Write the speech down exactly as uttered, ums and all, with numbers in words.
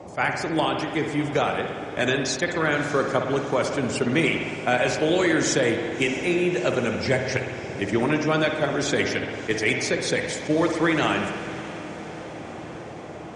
Facts and logic, if you've got it, and then stick around for a couple of questions from me. Uh, as the lawyers say, in aid of an objection. If you want to join that conversation, it's eight six six, four three nine